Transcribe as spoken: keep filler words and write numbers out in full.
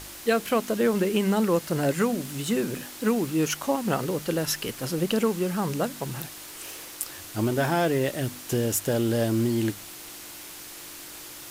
Jag pratade ju om det innan låten här, rovdjur. Rovdjurskameran låter läskigt. Alltså vilka rovdjur handlar det om här? Ja, men det här är ett ställe en mil